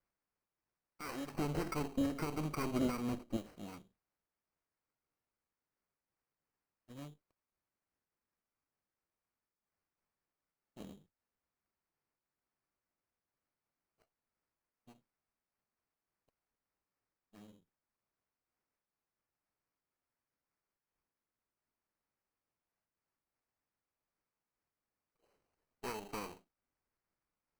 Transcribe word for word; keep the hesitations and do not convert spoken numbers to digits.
Ha, ilk önce kadın, kadın kabullenmek diyorsun yani. Hı hı. Hı hı. Hı hı. Evet, evet.